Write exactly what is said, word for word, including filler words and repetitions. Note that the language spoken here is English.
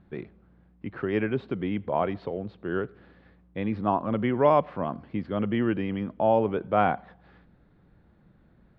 be. He created us to be body, soul, and spirit, and He's not going to be robbed from. He's going to be redeeming all of it back.